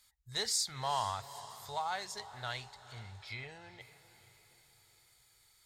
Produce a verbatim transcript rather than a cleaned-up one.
This moth flies at night in June